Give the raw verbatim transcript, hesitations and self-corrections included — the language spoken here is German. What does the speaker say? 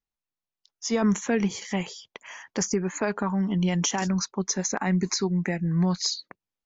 Sie haben völlig Recht, dass die Bevölkerung in die Entscheidungsprozesse einbezogen werden muss.